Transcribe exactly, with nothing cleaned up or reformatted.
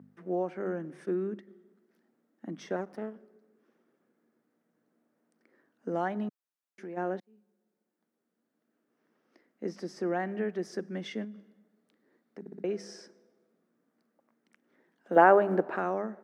water and food and shelter, aligning with reality is the surrender, the submission, the grace, allowing the power